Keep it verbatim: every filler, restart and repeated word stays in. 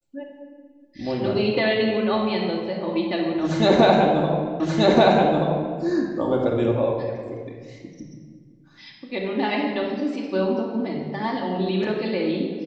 Muy No mal. pudiste ver ningún ovni entonces, o viste algún ovni. No, no, no me perdí los ovnis, me los perdí. Porque en una vez, no sé si fue un documental o un libro que leí,